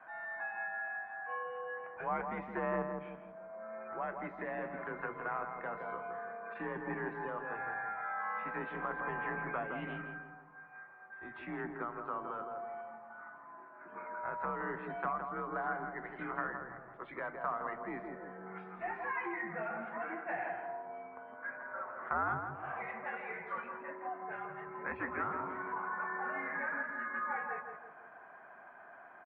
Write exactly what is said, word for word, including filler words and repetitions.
Wifey sad, wifey sad because her mouth got so, she had bit herself and she said she must have been dreaming about eating. She chewed her gums all up. I told her if she talks real loud, it's gonna keep hurting. So she gotta talk like this. That's not your gums, what is that? Huh? That's your gums?